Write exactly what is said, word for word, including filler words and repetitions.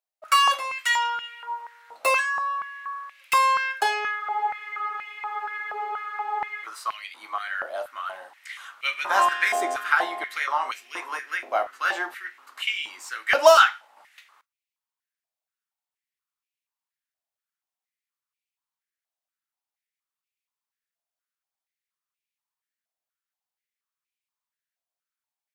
The song in E minor or F minor. But, but that's the basics of how you could play along with Lick Lick Lick by Pleasure Keys. So good luck!